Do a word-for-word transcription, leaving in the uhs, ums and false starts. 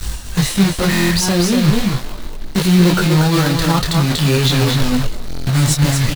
I feel perhaps I will, if you will come over and talk to me occasionally. This